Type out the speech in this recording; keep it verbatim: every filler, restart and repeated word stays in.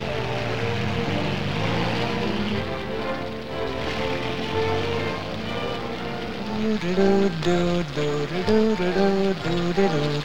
do do do do do do do do do.